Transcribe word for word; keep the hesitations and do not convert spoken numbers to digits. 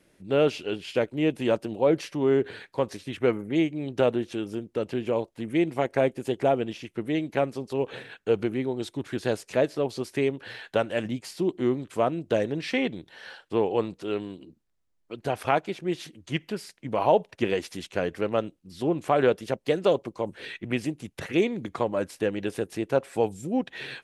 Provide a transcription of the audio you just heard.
ne, stagniert, sie hat im Rollstuhl, konnte sich nicht mehr bewegen, dadurch äh, sind natürlich auch die Venen verkalkt, ist ja klar, wenn du dich nicht bewegen kannst und so, äh, Bewegung ist gut fürs Herz-Kreislauf-System, dann erliegst du irgendwann deinen Schäden. So, und ähm, da frage ich mich, gibt es überhaupt Gerechtigkeit, wenn man so einen Fall hört? Ich habe Gänsehaut bekommen. Mir sind die Tränen gekommen, als der mir das erzählt hat, vor Wut,